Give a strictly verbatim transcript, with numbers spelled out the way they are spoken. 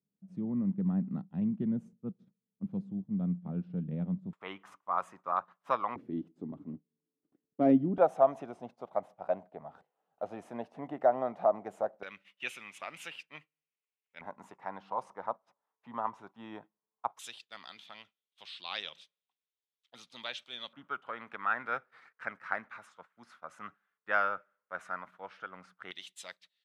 und Gemeinden eingenistet und versuchen dann falsche Lehren zu Fakes quasi da salonfähig zu machen. Bei Judas haben sie das nicht so transparent gemacht. Also sie sind nicht hingegangen und haben gesagt, ähm, hier sind unsere Ansichten, dann hätten sie keine Chance gehabt. Vielmehr haben sie die Absichten am Anfang verschleiert. Also zum Beispiel in einer bibeltreuen Gemeinde kann kein Pastor Fuß fassen, der bei seiner Vorstellungspredigt sagt,